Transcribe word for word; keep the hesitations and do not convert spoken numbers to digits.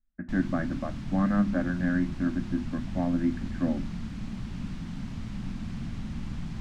monitored by the Botswana Veterinary Services for quality control.